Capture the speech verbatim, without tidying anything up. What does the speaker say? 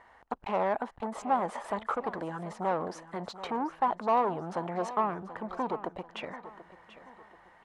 A pair of pince-nez sat crookedly on his nose, and two fat volumes under his arm completed the picture.